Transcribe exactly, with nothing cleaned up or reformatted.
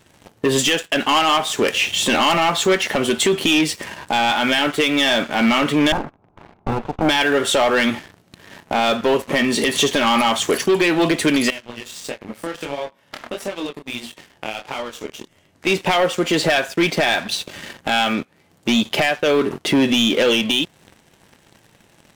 This is just an on-off switch. Just an on-off switch. Comes with two keys. Uh, a mounting, uh, a mounting nut. A matter of soldering uh, both pins. It's just an on-off switch. We'll get we'll get to an example in just a second. But first of all, let's have a look at these uh, power switches. These power switches have three tabs. Um, the cathode to the L E D.